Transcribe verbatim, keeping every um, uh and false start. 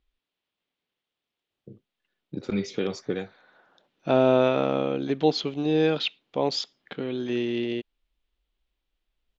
de ton expérience scolaire? Euh, les bons souvenirs, je pense que les